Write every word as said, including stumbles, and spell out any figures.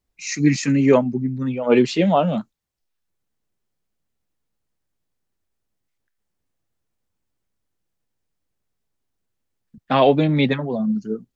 şu gün şunu yiyorum, bugün bunu yiyorum. Öyle bir şey mi var mı? Aa, o benim midemi bulandırıyor.